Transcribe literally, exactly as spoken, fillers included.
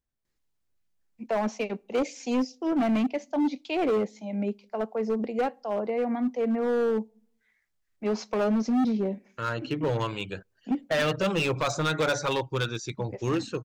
Então, assim, eu preciso, não é nem questão de querer, assim, é meio que aquela coisa obrigatória eu manter meu, meus planos em dia. Ai, que bom, amiga. É, eu também, eu passando agora essa loucura desse concurso,